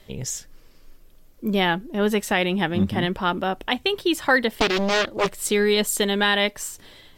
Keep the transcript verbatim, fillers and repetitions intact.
Yeah, it was exciting having mm-hmm. Kenan pop up. I think he's hard to fit in more like serious cinematics